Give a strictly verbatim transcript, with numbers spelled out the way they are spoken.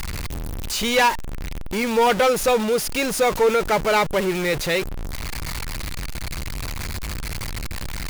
छिया ई मॉडल सब मुश्किल से कोनो कपड़ा पहिरने छै।